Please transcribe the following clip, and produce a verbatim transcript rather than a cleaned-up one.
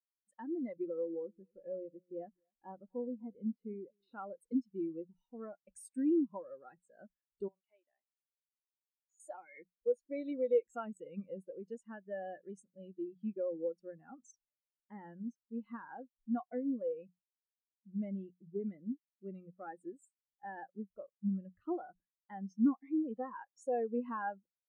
and the Nebula Awards, which were earlier this year, uh, before we head into Charlotte's interview with horror, extreme horror writer Dawn Kaday. So, what's really, really exciting is that we just had uh, recently the Hugo Awards were announced, and we have not only many women winning the prizes, uh, we've got women of colour, and not only that, so we have